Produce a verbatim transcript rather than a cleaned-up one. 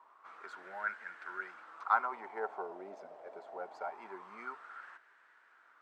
is one in three. I know you're here for a reason at this website. Either you